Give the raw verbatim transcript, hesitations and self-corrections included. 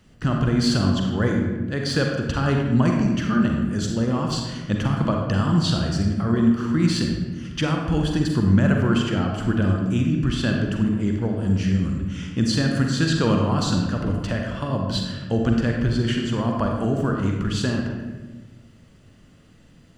Company sounds great, except the tide might be turning as layoffs and talk about downsizing are increasing. Job postings for metaverse jobs were down eighty percent between April and June. In San Francisco and Austin, a couple of tech hubs, open tech positions are off by over eight percent.